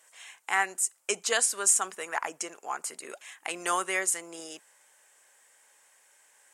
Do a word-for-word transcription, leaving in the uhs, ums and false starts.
And it just was something that I didn't want to do. I know there's a need.